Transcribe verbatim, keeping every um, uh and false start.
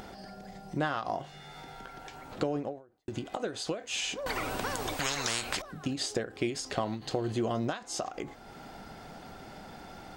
Now, going over to the other switch will make the staircase come towards you on that side.